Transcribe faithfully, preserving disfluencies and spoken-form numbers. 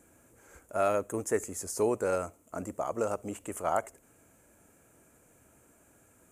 Äh, grundsätzlich ist es so, der Andi Babler hat mich gefragt,